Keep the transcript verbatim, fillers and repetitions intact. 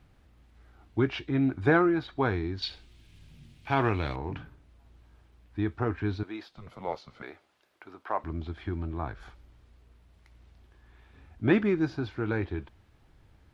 which in various ways paralleled the approaches of Eastern philosophy to the problems of human life. Maybe this is related